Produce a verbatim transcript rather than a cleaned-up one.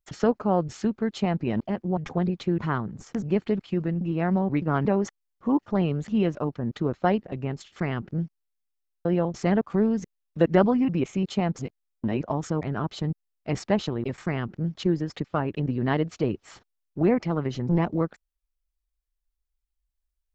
the so-called super champion at one hundred twenty-two pounds is gifted Cuban Guillermo Rigondeaux, who claims he is open to a fight against Frampton. Leo Santa Cruz, the W B C champs, is also an option, especially if Frampton chooses to fight in the United States, where television networks